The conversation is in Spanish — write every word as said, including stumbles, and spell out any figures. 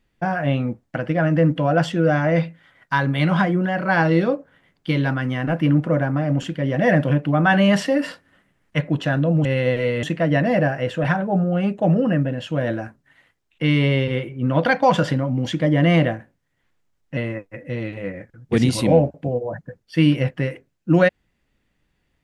En prácticamente en todas las ciudades, al menos hay una radio que en la mañana tiene un programa de música llanera. Entonces tú amaneces escuchando mu- eh, música llanera. Eso es algo muy común en Venezuela. Eh, y no otra cosa, sino música llanera. Eh, eh, que si Buenísimo. joropo, este, sí, este. Luego